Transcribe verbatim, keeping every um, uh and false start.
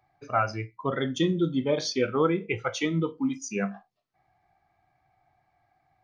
frasi, correggendo diversi errori e facendo pulizia.